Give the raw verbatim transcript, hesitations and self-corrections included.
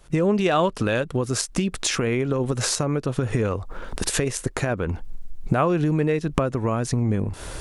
The only outlet was a steep trail over the summit of a hill that faced the cabin, now illuminated by the rising moon.